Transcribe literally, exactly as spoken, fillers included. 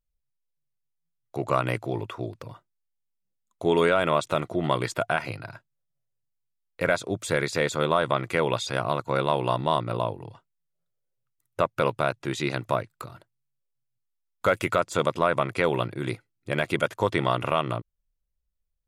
Kukaan ei kuullut huutoa. Kuului ainoastaan kummallista ähinää. Eräs upseeri seisoi laivan keulassa ja alkoi laulaa maamme laulua. Tappelu päättyi siihen paikkaan. Kaikki katsoivat laivan keulan yli ja näkivät kotimaan rannan,